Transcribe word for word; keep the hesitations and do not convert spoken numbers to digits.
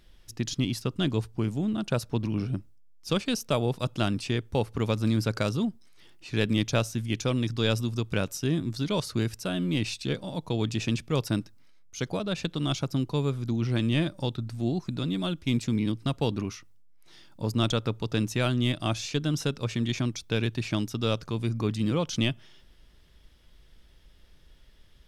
istotnego wpływu na czas podróży. Co się stało w Atlancie po wprowadzeniu zakazu? Średnie czasy wieczornych dojazdów do pracy wzrosły w całym mieście o około dziesięć procent. Przekłada się to na szacunkowe wydłużenie od dwóch do niemal pięciu minut na podróż. Oznacza to potencjalnie aż siedemset osiemdziesiąt cztery tysiące dodatkowych godzin rocznie,